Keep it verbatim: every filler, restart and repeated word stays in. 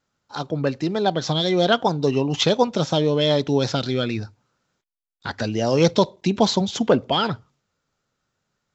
a convertirme en la persona que yo era cuando yo luché contra Savio Vega y tuve esa rivalidad. Hasta el día de hoy estos tipos son super panas.